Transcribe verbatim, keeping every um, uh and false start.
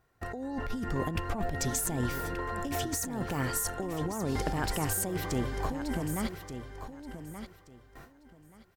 All people and property safe. If you smell gas or are worried about gas safety, call the N A F D.